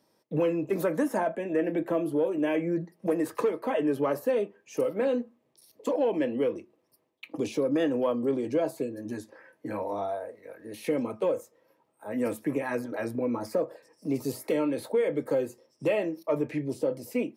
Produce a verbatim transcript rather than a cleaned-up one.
when things like this happen, then it becomes, well, now you, when it's clear cut, and this is why I say short men, to all men really, but short men who I'm really addressing and just, you know, uh, you know just sharing my thoughts, uh, you know, speaking as as one myself, need to stay on the square, because then other people start to see,